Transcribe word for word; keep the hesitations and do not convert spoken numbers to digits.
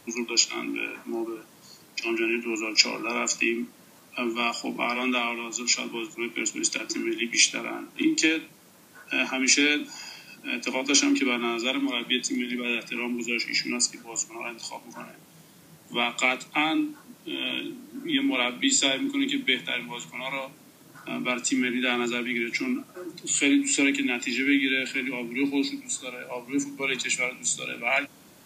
حضور داشتن. به ما به جام جهانی دو هزار و چهارده رفتیم و خب الان در حال حاضر شاید بازیکن پرسپولیس در تیم ملی بیشترن. این که همیشه اعتقاد داشتم که به نظر مربی تیم ملی باید احترام گذاشت، ایشون است که بازیکن‌ها رو انتخاب میکنه و قطعاً یه مربی سعی میکنه که بهترین بازیکن‌ها رو برای تیم ملی در نظر بگیره، چون خیلی دوست داره که نتیجه بگیره، خیلی آبروی خودش رو دوست داره، آبروی فوتبال کشور رو دوست داره و هر